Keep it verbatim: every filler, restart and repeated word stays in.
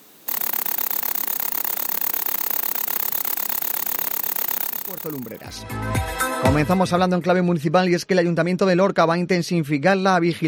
Puerto Lumbreras. Comenzamos hablando en clave municipal y es que el Ayuntamiento de Lorca va a intensificar la vigilancia